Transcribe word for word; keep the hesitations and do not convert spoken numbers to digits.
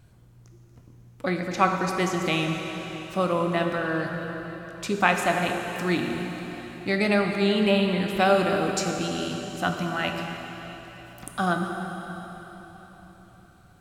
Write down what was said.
or your photographer's business name, photo number two five seven eight three. You're going to rename your photo to be something like um,